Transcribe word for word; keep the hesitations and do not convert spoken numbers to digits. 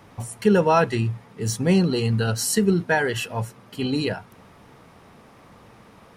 of Killawardy is mainly in the civil parish of Killeea.